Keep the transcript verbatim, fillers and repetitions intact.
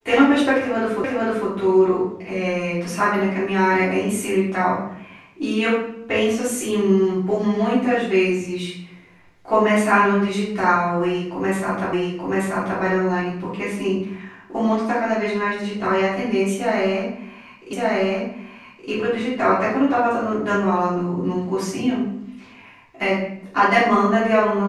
Ter uma perspectiva do futuro do futuro, eh, tu sabe, né, que a minha área é ensino e tal, e eu penso assim, por muitas vezes, começar no digital e começar a, tra- e começar a trabalhar online, porque assim, o mundo está cada vez mais digital e a tendência é, já é ir para o digital. Até quando eu estava dando, dando aula no, num cursinho, é, a demanda de alunos